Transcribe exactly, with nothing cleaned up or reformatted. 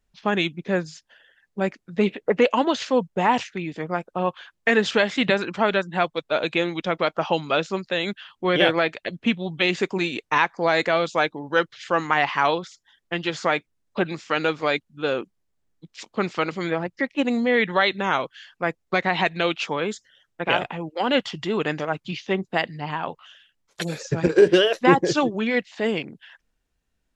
funny because like they they almost feel bad for you. They're like, oh, and especially doesn't it probably doesn't help with the again we talked about the whole Muslim thing where they're Yeah. like people basically act like I was like ripped from my house and just like put in front of like the put in front of him. They're like, you're getting married right now. Like like I had no choice. Like I, Yeah. I wanted to do it. And they're like, you think that now. And it's like, that's a weird thing.